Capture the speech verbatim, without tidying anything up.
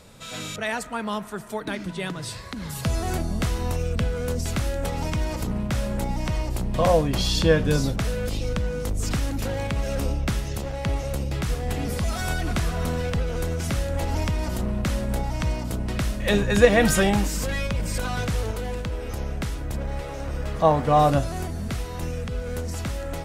But I asked my mom for Fortnite pajamas. Holy shit, isn't it? Is, is it him singing? Oh god.